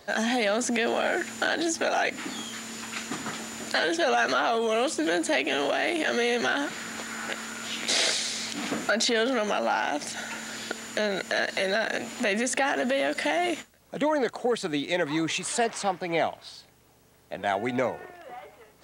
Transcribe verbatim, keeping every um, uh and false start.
Hell's a good word. I just feel like, I just feel like my whole world's been taken away. I mean, my, my children are my life, and, and I, they just got to be okay. During the course of the interview, she said something else, and now we know.